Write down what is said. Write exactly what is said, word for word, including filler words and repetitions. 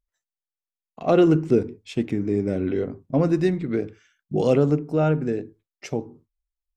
Aralıklı şekilde ilerliyor. Ama dediğim gibi bu aralıklar bile çok